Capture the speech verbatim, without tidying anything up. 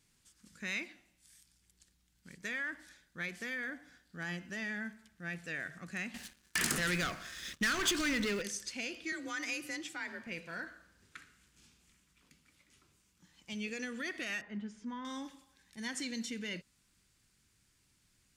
okay? Right there, right there, right there, right there, okay? There we go. Now what you're going to do is take your one eighth inch fiber paper and you're going to rip it into small, and that's even too big.